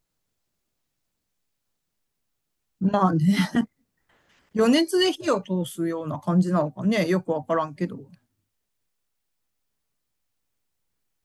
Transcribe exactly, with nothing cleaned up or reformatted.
まあね。余熱で火を通すような感じなのかね。よくわからんけど。